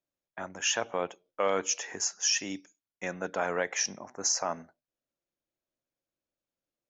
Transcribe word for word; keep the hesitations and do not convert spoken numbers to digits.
And the shepherd urged his sheep in the direction of the sun.